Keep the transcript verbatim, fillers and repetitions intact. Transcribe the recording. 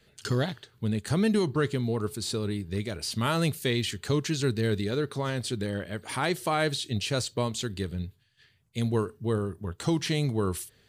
Correct. When they come into a brick and mortar facility, they got a smiling face. Your coaches are there. The other clients are there. High fives and chest bumps are given. And we're, we're, we're coaching. We're